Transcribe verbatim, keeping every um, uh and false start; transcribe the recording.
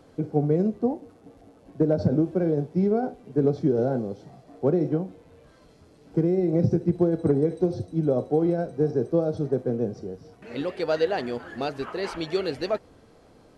el fomento de la salud preventiva de los ciudadanos. Por ello, cree en este tipo de proyectos y lo apoya desde todas sus dependencias. En lo que va del año, más de tres millones de vacunas